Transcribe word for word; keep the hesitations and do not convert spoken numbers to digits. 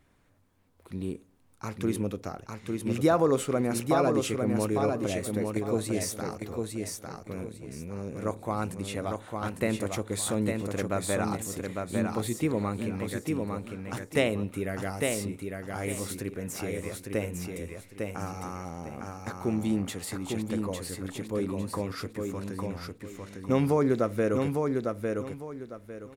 Quindi altruismo totale. Altruismo il totale. Diavolo sulla mia il spalla dice che morirò presto, e così è stato. E così è stato. Rocco Hunt diceva: attento a ciò che sogni, potrebbe avverarsi. In positivo ma anche in positivo, ma anche in negativo. Attenti ragazzi, attenti ragazzi ai vostri pensieri, attenti a, a convincersi di certe cose, perché poi l'inconscio è più forte di noi. Non voglio davvero non voglio davvero che